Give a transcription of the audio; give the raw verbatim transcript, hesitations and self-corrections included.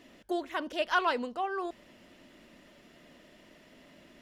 กูทำเค้กอร่อยมึงก็รู้